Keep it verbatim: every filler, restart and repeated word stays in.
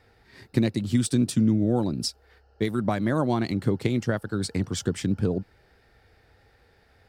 connecting Houston to New Orleans, favored by marijuana and cocaine traffickers and prescription pill